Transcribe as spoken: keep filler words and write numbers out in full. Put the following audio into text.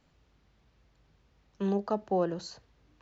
ну ка полюс